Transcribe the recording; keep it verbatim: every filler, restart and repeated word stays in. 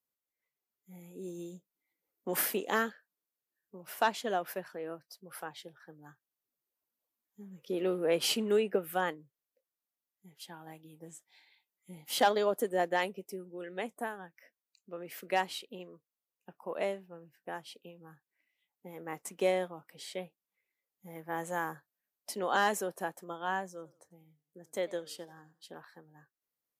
היא מופיעה, המופע שלה הופך להיות מופע של חמלה. כאילו שינוי גוון, אפשר להגיד. אז אפשר לראות את זה עדיין כתרגול מטה, רק במפגש עם הכואב, במפגש עם המאתגר או הקשה, ואז התנועה הזאת, ההתמרה הזאת, לתדר של החמלה.